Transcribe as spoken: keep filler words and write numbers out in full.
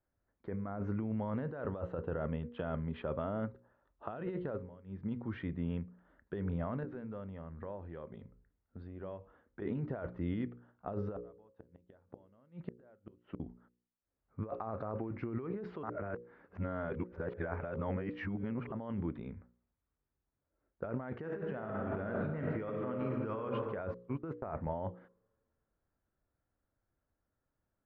که مظلومانه در وسط رمید جمع می شوند، هر یک از ما نیز می کوشیدیم به میان زندانیان راه یابیم، زیرا به این ترتیب از ضربات نگهبانانی که در دو سو و عقب و جلوی صدر نه دوستش رهردنامه چوب نوشمان بودیم. در مرکز جمع بودن این امتیاز را نیز داشت که از سوز سرما